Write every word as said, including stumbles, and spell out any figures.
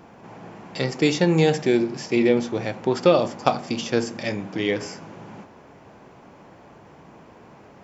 and stations near stadiums will have posters of club fixtures and players